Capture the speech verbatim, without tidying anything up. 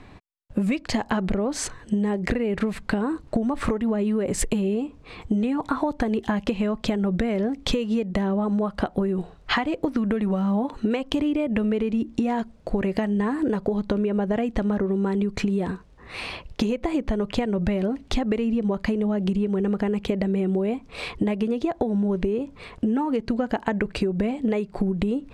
Victor Abros na Gray Ruvka kuma bũrũri wa U S A nĩo ahotani a kĩheo kĩa Nobel kĩgiĩ ndawa mwaka ũyũ. Harĩ ũthundũri wao mekĩrĩire ndũmĩrĩri ya kũregana na kũhotomia matharaita marũrũ ma nuclear. Kĩhĩtahĩtano kĩa Nobel kĩambĩrĩirie mwaka-inĩ wa ngiri ĩmwe na magana kenda na ĩmwe na nginyagia ũmũthĩ no gĩtugaga andũ kĩũmbe na ikundi